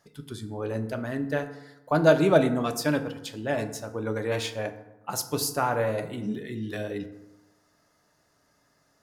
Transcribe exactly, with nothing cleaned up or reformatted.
e tutto si muove lentamente, quando arriva l'innovazione per eccellenza, quello che riesce a spostare il, il- il